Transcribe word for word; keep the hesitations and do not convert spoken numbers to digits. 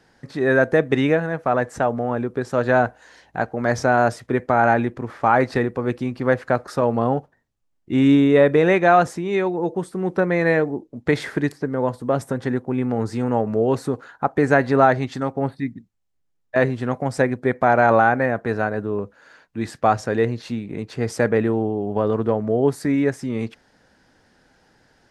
A gente até briga, né? Falar de salmão ali, o pessoal já, já começa a se preparar ali pro fight, ali pra ver quem que vai ficar com o salmão. E é bem legal, assim, eu, eu costumo também, né, o o peixe frito também eu gosto bastante ali com limãozinho no almoço, apesar de lá a gente não conseguir, a gente não consegue preparar lá, né, apesar, né, do, do espaço ali, a gente, a gente recebe ali o valor do almoço e, assim, a gente